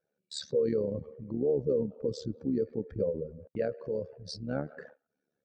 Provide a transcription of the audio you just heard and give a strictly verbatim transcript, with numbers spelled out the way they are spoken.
Swoją głowę posypuje popiołem jako znak